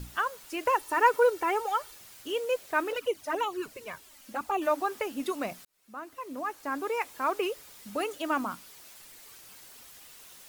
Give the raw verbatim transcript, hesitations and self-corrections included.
ᱟᱢ ᱪᱮᱫᱟᱜ ᱥᱟᱨᱟ ᱜᱷᱩᱲᱤᱢ ᱛᱟᱭᱚᱢᱚᱜᱼᱟ? ᱤᱧ ᱱᱤᱛ ᱠᱟᱹᱢᱤ ᱞᱟᱹᱜᱤᱫ ᱪᱟᱞᱟᱜ ᱦᱩᱭᱩᱜ ᱛᱤᱧᱟ᱾ ᱜᱟᱯᱟ ᱞᱚᱜᱚᱱ ᱛᱮ ᱦᱤᱡᱩᱜ ᱢᱮ, ᱵᱟᱝᱠᱷᱟᱱ ᱱᱚᱣᱟ ᱪᱟᱸᱫᱳ ᱨᱮᱭᱟᱜ ᱠᱟᱹᱣᱰᱤ ᱵᱟᱹᱧ ᱮᱢᱟᱢᱟ᱾